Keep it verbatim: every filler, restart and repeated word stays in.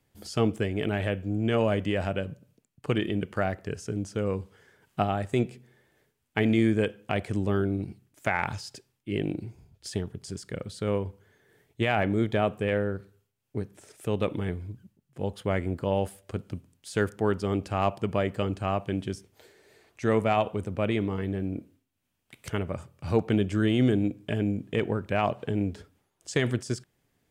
something and I had no idea how to put it into practice. And so uh, I think I knew that I could learn fast in San Francisco. So yeah, I moved out there with, filled up my Volkswagen Golf, put the surfboards on top, the bike on top, and just drove out with a buddy of mine, and kind of a hope and a dream, and, and it worked out. And San Francisco,